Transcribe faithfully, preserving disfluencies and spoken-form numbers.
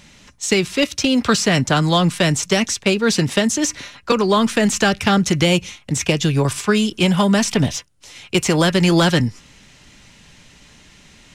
Save fifteen percent on Long Fence decks, pavers, and fences. Go to long fence dot com today and schedule your free in-home estimate. It's eleven eleven.